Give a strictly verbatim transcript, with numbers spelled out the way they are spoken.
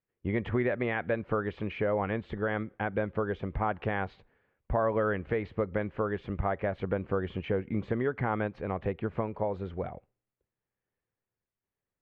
You can tweet at me at Ben Ferguson Show, on Instagram at Ben Ferguson Podcast, Parler and Facebook, Ben Ferguson Podcast or Ben Ferguson Show. You can send me your comments, and I'll take your phone calls as well.